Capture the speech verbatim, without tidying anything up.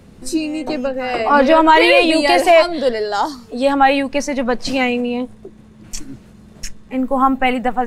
चीनी के बगैर। और जो हमारी ये यूके से अल्हम्दुलिल्लाह ये हमारी यूके से जो बच्ची आई हुई हैं, इनको हम पहली दफा